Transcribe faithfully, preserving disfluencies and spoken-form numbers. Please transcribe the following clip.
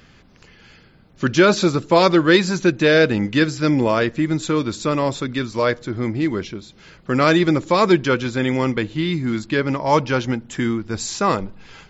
For just as the Father raises the dead and gives them life, even so the Son also gives life to whom he wishes. For not even the Father judges anyone, but he who has given all judgment to the Son,